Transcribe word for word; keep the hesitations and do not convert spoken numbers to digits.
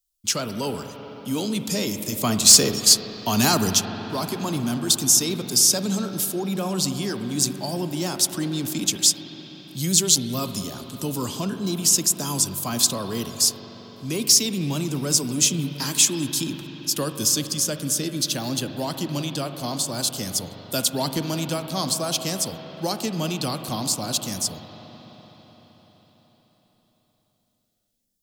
Try to lower it. You only pay if they find you savings. On average, Rocket Money members can save up to seven hundred forty dollars a year when using all of the app's premium features. Users love the app with over one hundred eighty-six thousand five-star ratings. Make saving money the resolution you actually keep. Start the sixty second savings challenge at rocketmoney.com slash cancel. That's rocketmoney.com slash cancel. rocketmoney.com slash cancel.